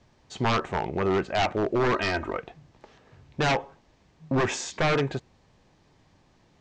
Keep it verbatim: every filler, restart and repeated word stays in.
smartphone, whether it's Apple or Android. Now, we're starting to